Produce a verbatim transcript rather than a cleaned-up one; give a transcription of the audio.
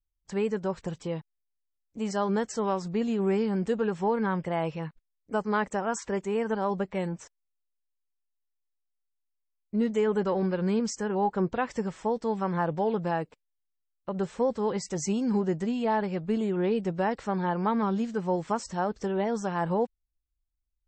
tweede dochtertje. Die zal net zoals Billy Ray een dubbele voornaam krijgen. Dat maakte Astrid eerder al bekend. Nu deelde de onderneemster ook een prachtige foto van haar bolle buik. Op de foto is te zien hoe de driejarige Billy Ray de buik van haar mama liefdevol vasthoudt terwijl ze haar hoofd